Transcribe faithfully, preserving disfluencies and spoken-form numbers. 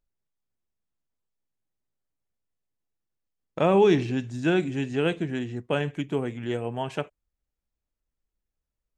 Ah oui, je disais, je dirais que je, j'épargne plutôt régulièrement. Chaque